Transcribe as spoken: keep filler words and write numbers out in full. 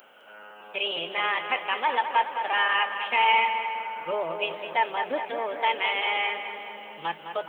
Srinath कमलपत्राक्ष Govind Madhusudan मत्पुत्र